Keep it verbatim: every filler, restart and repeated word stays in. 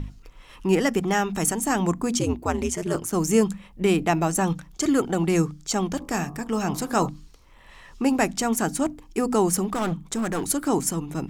Nghĩa là Việt Nam phải sẵn sàng một quy trình quản lý chất lượng sầu riêng để đảm bảo rằng chất lượng đồng đều trong tất cả các lô hàng xuất khẩu. Minh bạch trong sản xuất, yêu cầu sống còn cho hoạt động xuất khẩu sản phẩm